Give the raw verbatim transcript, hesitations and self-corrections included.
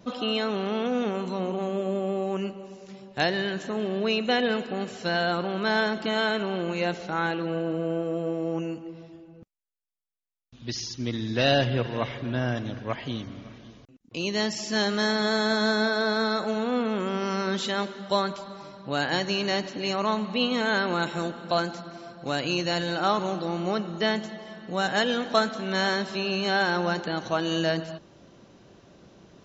ينظرون هل ثوب الكفار ما كانوا يفعلون بسم الله الرحمن الرحيم إذا السماء انشقت وأذنت لربها وحقت وإذا الأرض مدت وألقت ما فيها وتخلت